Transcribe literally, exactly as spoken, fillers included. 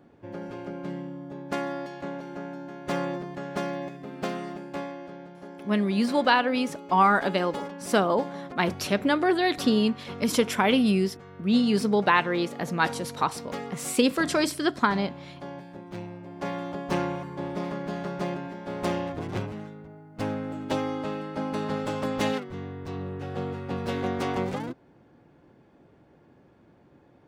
When reusable batteries are available. So my tip number thirteen is to try to use reusable batteries as much as possible. A safer choice for the planet.